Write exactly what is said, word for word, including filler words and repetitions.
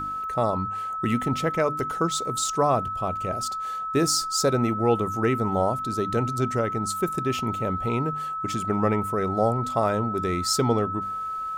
Com, where you can check out the Curse of Strahd podcast. This, set in the world of Ravenloft, is a Dungeons and Dragons fifth edition campaign, which has been running for a long time with a similar group